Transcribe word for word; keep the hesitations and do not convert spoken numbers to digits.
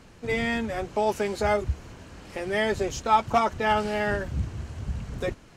in and pull things out. And there's a stopcock down there.